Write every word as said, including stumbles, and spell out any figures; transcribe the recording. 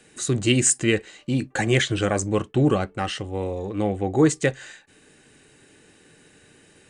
в судействе и, конечно же, разбор тура от нашего нового гостя.